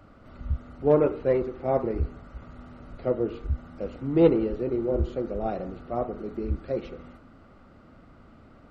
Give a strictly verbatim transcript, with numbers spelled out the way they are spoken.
One of the things that probably covers as many as any one single item is probably being patient.